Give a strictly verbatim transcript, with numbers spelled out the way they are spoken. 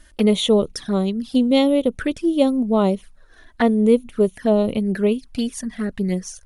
In a short time he married a pretty young wife and lived with her in great peace and happiness.